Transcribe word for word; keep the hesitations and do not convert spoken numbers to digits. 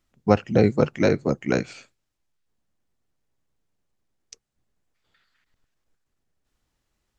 Work life work life work life.